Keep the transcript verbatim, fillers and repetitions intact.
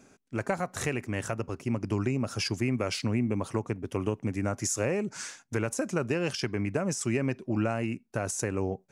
לקחת חלק מאחד הפרקים הגדולים, החשובים והשנויים במחלוקת בתולדות מדינת ישראל, ולצאת לדרך שבמידה מסוימת אולי תעשה לו